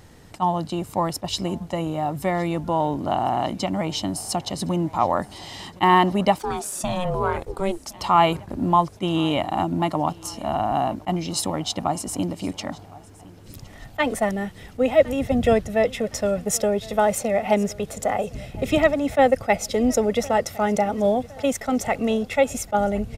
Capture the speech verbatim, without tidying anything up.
technology for especially the uh, variable uh, generations such as wind power. And we definitely see more grid-type multi-megawatt uh, energy storage devices in the future. Thanks, Anna. We hope that you've enjoyed the virtual tour of the storage device here at Hemsby today. If you have any further questions or would just like to find out more, please contact me, Tracy Sparling,